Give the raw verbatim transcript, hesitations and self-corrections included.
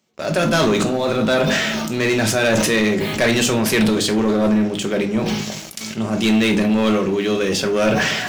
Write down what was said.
Ha tratado y cómo va a tratar Medina Zara este cariñoso concierto, que seguro que va a tener mucho cariño. Nos atiende y tenemos el orgullo de saludar